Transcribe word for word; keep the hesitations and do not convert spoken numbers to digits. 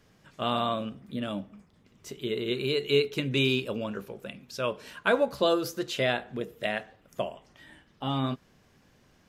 um, you know, it, it, it can be a wonderful thing. So I will close the chat with that thought. Um,